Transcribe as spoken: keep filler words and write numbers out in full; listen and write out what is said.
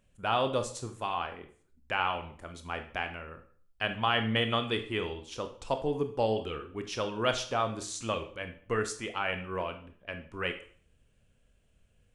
Thou dost survive, down comes my banner, and my men on the hill shall topple the boulder which shall rush down the slope and burst the iron rod and break